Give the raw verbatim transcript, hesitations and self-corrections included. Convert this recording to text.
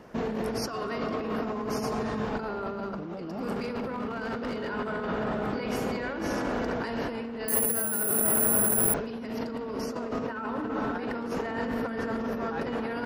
solving because uh, it could be a problem in our next years. I think that uh, we have to slow it down because then, for example, for ten years